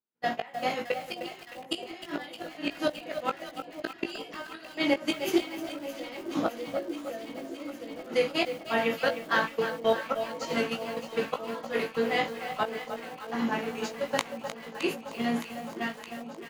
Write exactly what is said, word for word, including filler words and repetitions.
क्या है बेसिकली ये हमारी ये जो इम्पोर्टेंट प्लीज आप लोग अपने नजदीक से देखिए और ये पर आपको बहुत अच्छी लगेगी उसपे बहुत ब्यूटीफुल है और हमारे देश को प्लीज